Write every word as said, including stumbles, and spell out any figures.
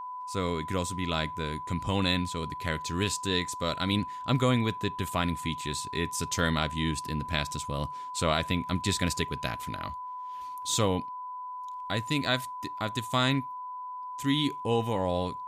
So it could also be like the components or the characteristics, but I mean, I'm going with the defining features. It's a term I've used in the past as well. So I think I'm just going to stick with that for now. So I think I've I've defined three overall